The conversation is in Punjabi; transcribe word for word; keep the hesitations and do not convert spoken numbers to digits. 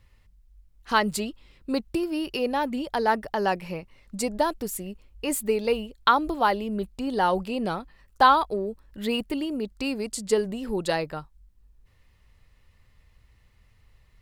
ਹਾਂਜੀ ਮਿੱਟੀ ਵੀ ਇਹਨਾਂ ਦੀ ਅਲੱਗ ਅਲੱਗ ਹੈ ਜਿੱਦਾਂ ਤੁਸੀਂ ਇਸ ਦੇ ਲਈ ਅੰਬ ਵਾਲੀ ਮਿੱਟੀ ਲਾਓਗੇ ਨਾ ਤਾਂ ਉਹ ਰੇਤਲੀ ਮਿੱਟੀ ਵਿੱਚ ਜਲਦੀ ਹੋ ਜਾਏਗਾ।